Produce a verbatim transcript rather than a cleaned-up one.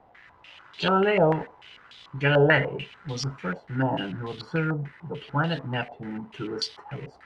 Galileo Galilei was the first man who observed the planet Neptune through his telescope.